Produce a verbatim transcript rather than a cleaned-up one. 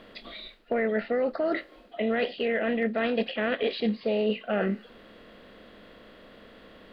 for a referral code, and right here under bind account it should say um,